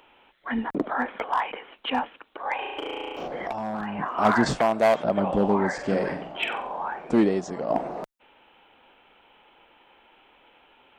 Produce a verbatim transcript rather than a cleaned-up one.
when the first light is just breaking. Um, I just found out that my brother was gay three days ago.